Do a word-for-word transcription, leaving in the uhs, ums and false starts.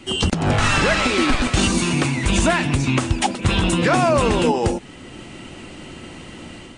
Ready, set, go!